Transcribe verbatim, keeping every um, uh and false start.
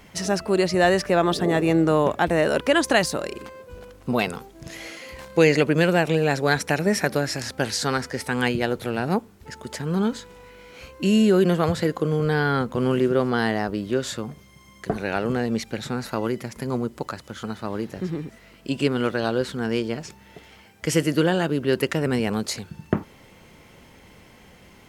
Esas curiosidades que vamos añadiendo alrededor. ¿Qué nos traes hoy? Bueno, pues lo primero, darle las buenas tardes a todas esas personas que están ahí al otro lado, escuchándonos. Y hoy nos vamos a ir con, una, con un libro maravilloso que me regaló una de mis personas favoritas. Tengo muy pocas personas favoritas. Uh-huh. Y quien me lo regaló es una de ellas, que se titula La biblioteca de medianoche.